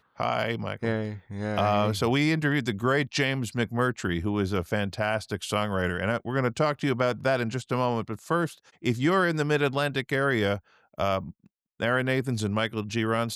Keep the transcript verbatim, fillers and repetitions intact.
Hi, Michael. Yeah, yeah. Uh, so we interviewed the great James McMurtry, who is a fantastic songwriter, and I, we're going to talk to you about that in just a moment. But first, if you're in the Mid-Atlantic area, uh, Aaron Nathans and Michael G. Ronstadt